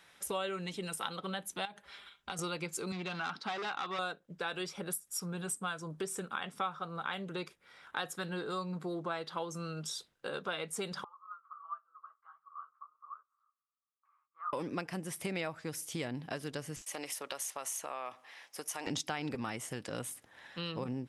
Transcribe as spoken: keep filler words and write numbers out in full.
soll und nicht in das andere Netzwerk. Also da gibt es irgendwie wieder Nachteile, aber dadurch hättest du zumindest mal so ein bisschen einfachen Einblick, als wenn du irgendwo bei tausend, äh, bei zehntausenden von Leuten, du weißt gar nicht, wo du anfangen sollst. Ja, und man kann Systeme ja auch justieren. Also das ist ja nicht so das, was äh, sozusagen in Stein gemeißelt ist. Mhm. Und